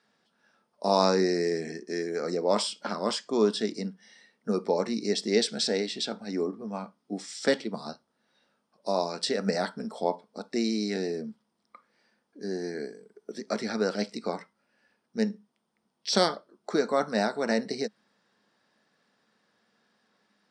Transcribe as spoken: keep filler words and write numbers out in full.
Og, øh, øh, og jeg var også, har også gået til en noget body S D S-massage, som har hjulpet mig ufattelig meget og til at mærke min krop, og det, øh, øh, og det, og det har været rigtig godt. Men så kunne jeg godt mærke, hvordan det her